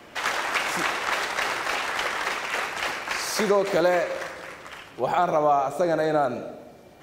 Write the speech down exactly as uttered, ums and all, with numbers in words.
sidoo kale waxaan rabaa asagana inaan